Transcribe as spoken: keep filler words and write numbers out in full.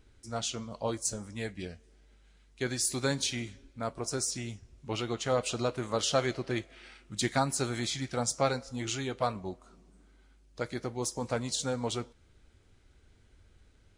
z naszym Ojcem w niebie. Kiedyś studenci na procesji Bożego Ciała przed laty w Warszawie, tutaj w Dziekance, wywiesili transparent „Niech żyje Pan Bóg”. Takie to było spontaniczne, może